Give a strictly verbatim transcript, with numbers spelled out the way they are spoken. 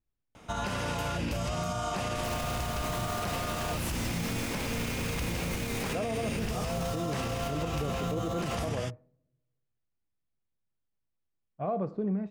لا لا لا اه بس توني ماشي.